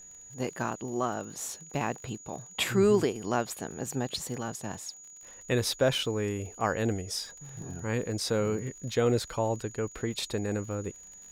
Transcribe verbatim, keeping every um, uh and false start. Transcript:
that God loves bad people, truly mm-hmm. loves them as much as he loves us. And especially our enemies, mm-hmm. right? And so Jonah's called to go preach to Nineveh, the